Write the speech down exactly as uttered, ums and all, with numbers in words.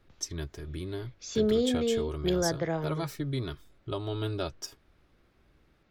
Ține-te bine pentru ceea ce urmează, dar va fi bine, la un moment dat.